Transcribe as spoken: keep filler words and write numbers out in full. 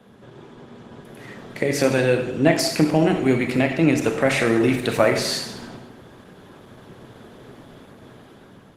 Okay, so the next component we'll be connecting is the pressure relief device.